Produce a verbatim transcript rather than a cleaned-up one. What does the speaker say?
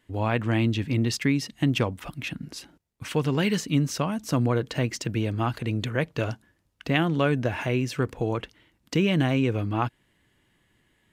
wide range of industries and job functions. For the latest insights on what it takes to be a marketing director, download the Hays Report, D N A of a Marketing